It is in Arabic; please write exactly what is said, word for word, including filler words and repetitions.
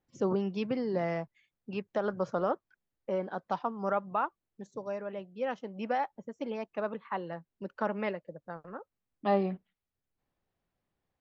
سو نجيب ال نجيب ثلاث بصلات، آه، نقطعهم مربع، مش صغير ولا كبير، عشان دي بقى اساس اللي هي الكباب الحله متكرمله كده، فاهمه؟ ايوه.